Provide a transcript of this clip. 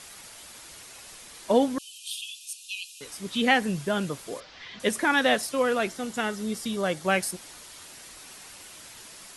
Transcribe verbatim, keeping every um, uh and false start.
over, which he hasn't done before. It's kind of that story, like sometimes when you see like black